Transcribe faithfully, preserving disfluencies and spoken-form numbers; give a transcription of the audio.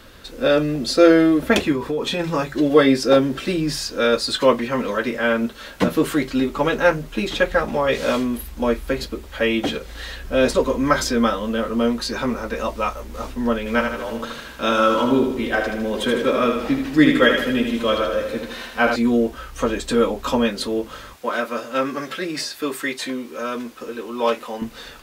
Um, so thank you for watching. Like always, um, please uh, subscribe if you haven't already, and uh, feel free to leave a comment, and please check out my um, my Facebook page. Uh, it's not got a massive amount on there at the moment because I haven't had it up that up and running that long. Uh, I will be adding more to it, but uh, it'd be really great if any of you guys out there could add your projects to it, or comments or whatever. Um, and please feel free to um, put a little like on